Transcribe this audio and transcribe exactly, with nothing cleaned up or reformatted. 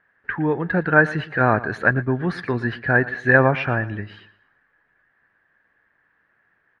Temperatur unter dreißig Grad ist eine Bewusstlosigkeit sehr wahrscheinlich.